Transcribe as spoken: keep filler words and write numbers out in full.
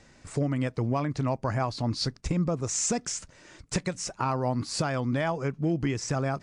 Performing at the Wellington Opera House on September the sixth. Tickets are on sale now. It will be a sellout.